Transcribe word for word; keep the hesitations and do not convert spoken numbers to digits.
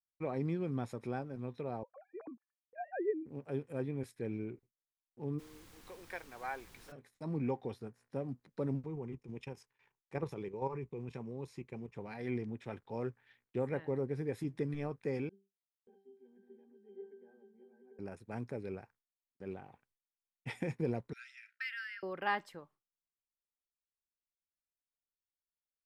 No, ahí mismo en Mazatlán, en otra ocasión, hay, hay un, este, el- un, un carnaval que está, que está muy loco, está, está, bueno, muy bonito, muchos carros alegóricos, mucha música, mucho baile, mucho alcohol. Yo Sí. recuerdo que ese día sí tenía hotel, simplemente ya no llegué, me quedé a dormir en una de las bancas de la, de la, de la playa. Borracho.